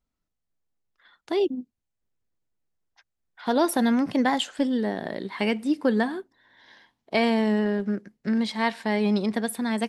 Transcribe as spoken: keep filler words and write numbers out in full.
طيب خلاص أنا ممكن بقى أشوف ال الحاجات دي كلّها. آمم، مش عارفة يعني أنت بس أنا عايزاك